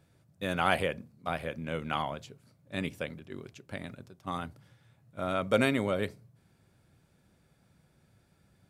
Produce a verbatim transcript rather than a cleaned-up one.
and I had I had no knowledge of anything to do with Japan at the time. Uh, but anyway,